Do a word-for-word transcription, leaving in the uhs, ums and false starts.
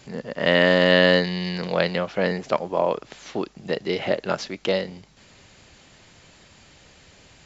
And when your friends talk about food that they had last weekend